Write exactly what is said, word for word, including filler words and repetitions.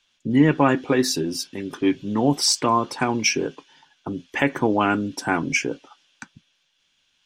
Nearby places include North Star Township and Pequanwan Township.